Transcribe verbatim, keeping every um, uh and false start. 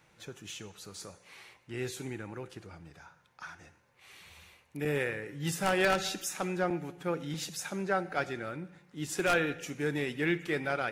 주시옵소서. 예수님 이름으로 기도합니다. 아멘. 네, 이사야 십삼 장부터 이십삼 장까지는 이스라엘 주변의 열 개 나라